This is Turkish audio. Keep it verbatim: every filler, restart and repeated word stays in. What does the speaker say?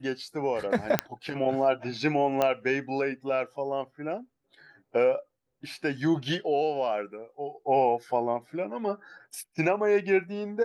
geçti bu arada. Hani Pokemon'lar, Digimon'lar, Beyblade'ler falan filan. Ee, işte Yu-Gi-Oh vardı. O, o falan filan ama sinemaya girdiğinde